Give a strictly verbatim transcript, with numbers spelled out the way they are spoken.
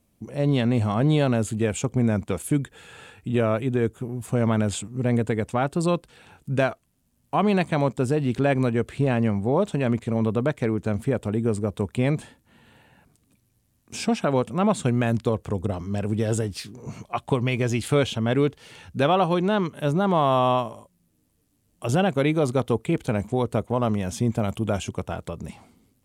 ennyien, néha annyian, ez ugye sok mindentől függ, így a idők folyamán ez rengeteget változott, de ami nekem ott az egyik legnagyobb hiányom volt, hogy amikor oda bekerültem fiatal igazgatóként, sose volt, nem az, hogy mentorprogram, mert ugye ez egy, akkor még ez így föl sem merült, de valahogy nem, ez nem a, a zenekar igazgatók képtelenek voltak valamilyen szinten a tudásukat átadni.